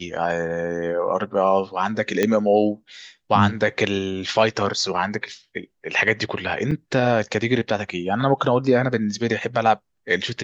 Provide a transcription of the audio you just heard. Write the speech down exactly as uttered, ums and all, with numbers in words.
آه، وعندك الام ام او، مم. وعندك الفايترز، وعندك ال- الحاجات دي كلها. انت الكاتيجوري بتاعتك ايه؟ يعني انا ممكن اقول لي انا بالنسبه لي بحب العب الشوت